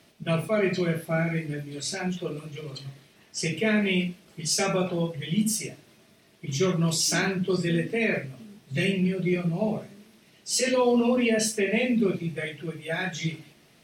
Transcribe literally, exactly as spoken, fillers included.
dal fare i tuoi affari nel mio santo non giorno. Se chiami il sabato delizia, il giorno santo dell'Eterno, degno di onore, se lo onori astenendoti dai tuoi viaggi